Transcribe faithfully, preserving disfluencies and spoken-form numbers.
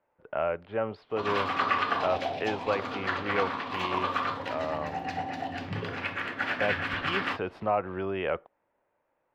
uh, Gem Splitter uh, is like the real key um, that piece. It's not really a